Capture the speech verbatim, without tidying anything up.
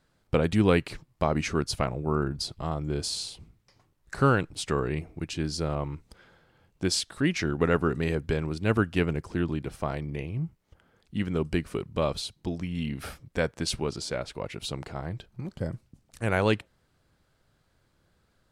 But I do like Bobby Short's final words on this current story, which is um, this creature, whatever it may have been, was never given a clearly defined name, even though Bigfoot buffs believe that this was a Sasquatch of some kind. Okay. And I like